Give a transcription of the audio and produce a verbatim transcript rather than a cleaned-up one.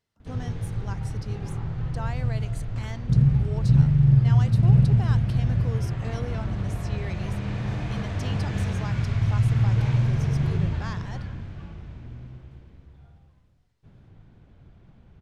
Supplements, laxatives, diuretics and water. Now I talked about chemicals early on in the series, in that detoxers like to classify chemicals as good and bad.